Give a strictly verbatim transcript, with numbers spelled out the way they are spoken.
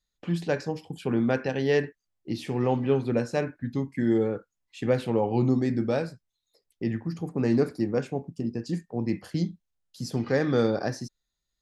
plus l'accent, je trouve, sur le matériel et sur l'ambiance de la salle plutôt que, euh, je sais pas, sur leur renommée de base. Et du coup, je trouve qu'on a une offre qui est vachement plus qualitative pour des prix qui sont quand même euh, assez